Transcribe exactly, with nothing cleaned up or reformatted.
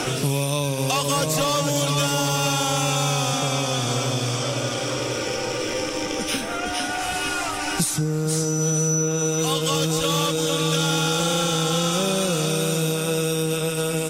آقا جا موندن. آقا جا موندن.